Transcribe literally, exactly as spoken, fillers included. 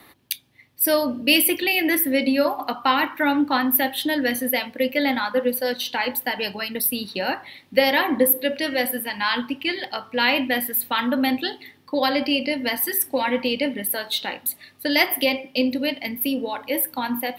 So basically in this video, apart from conceptual versus empirical and other research types that we are going to see here, there are descriptive versus analytical, applied versus fundamental, qualitative versus quantitative research types. So let's get into it and see what is conceptual